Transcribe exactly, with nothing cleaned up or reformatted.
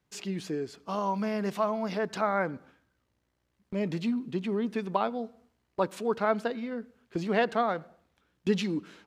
excuse is, oh man, if I only had time. Man, did you did you read through the Bible like four times that year? Because you had time. Did you